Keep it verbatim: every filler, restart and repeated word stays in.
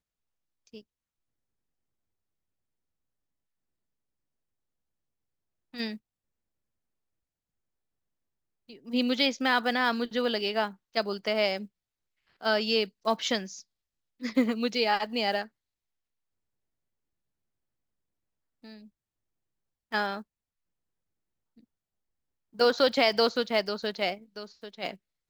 ठीक। हम्म। भी मुझे इसमें आप है ना, मुझे वो लगेगा, क्या बोलते हैं, अ, ये ऑप्शंस। मुझे याद नहीं आ रहा। हम्म। हाँ। दो सौ छह, दो सौ छह, दो सौ छह, दो सौ छह।